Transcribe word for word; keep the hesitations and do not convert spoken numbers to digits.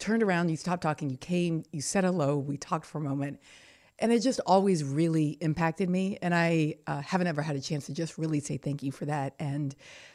turned around, you stopped talking, you came, you said hello, we talked for a moment. And it just always really impacted me. And I uh, haven't ever had a chance to just really say thank you for that. And